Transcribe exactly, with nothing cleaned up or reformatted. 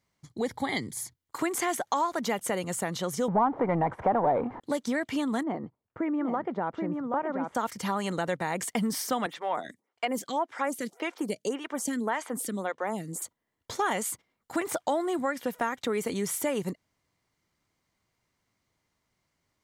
with Quince. Quince has all the jet-setting essentials you'll want for your next getaway, like European linen, premium yeah. luggage options, premium buttery luggage soft Italian leather bags, and so much more. And is all priced at fifty to eighty percent less than similar brands. Plus, Quince only works with factories that use safe and